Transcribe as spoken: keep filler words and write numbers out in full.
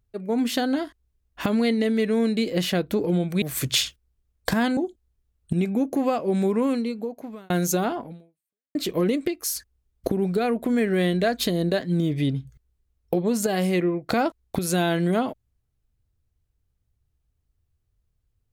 bw'omushana hamwe n'emirundi eshatu omu bwire bw'obufuki kandi nigukuba omurundi gw'okubanza omu Olympics kuruga rukumi rwenda kyenda n'ibiri obuzaheruka kuzanywa